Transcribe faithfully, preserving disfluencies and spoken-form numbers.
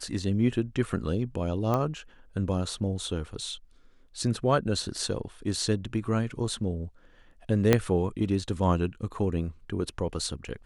is emuted differently by a large and by a small surface, since whiteness itself is said to be great or small, and therefore it is divided according to its proper subject.